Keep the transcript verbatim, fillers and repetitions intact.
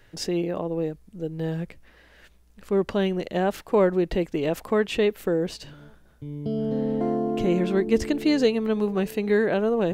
See, all the way up the neck. If we were playing the F chord, we'd take the F chord shape first. Okay, here's where it gets confusing. I'm going to move my finger out of the way.